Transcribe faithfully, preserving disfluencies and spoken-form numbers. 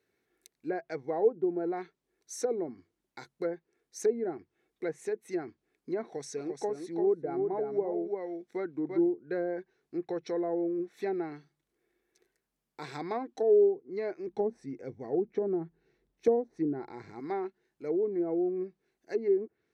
Le eŋuawo dome la, Selom, Akpe, Seiram kple Setim nye xɔse ŋkɔ siwo ɖea mawuawo ƒe ɖoɖo ɖe ŋkɔtsɔlawo ŋu fiana. Ahamaŋkɔwo nye ŋkɔ si eŋuawo tsɔna tsɔ sina ahama le wo nɔewo ŋu eye